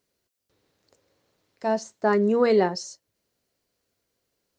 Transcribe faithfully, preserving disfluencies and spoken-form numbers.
Castañuelas.